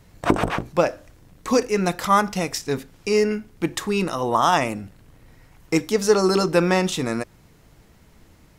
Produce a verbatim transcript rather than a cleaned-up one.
But put in the context of in between a line, it gives it a little dimension. And